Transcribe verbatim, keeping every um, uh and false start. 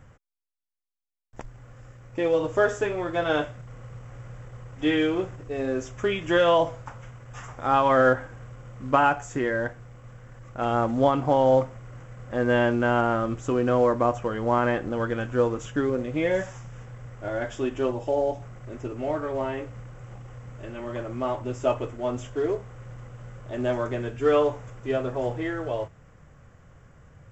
Okay, well, the first thing we're going to do is pre-drill our box here, um, one hole, and then um, so we know whereabouts where we want it, and then we're going to drill the screw into here, or actually drill the hole into the mortar line, and then we're going to mount this up with one screw, and then we're going to drill the other hole here. Well,